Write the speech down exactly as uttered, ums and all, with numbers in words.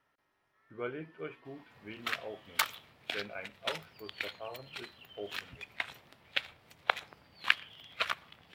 Überlegt euch gut, wen ihr aufnehmt, denn ein Ausschlussverfahren ist aufwendig.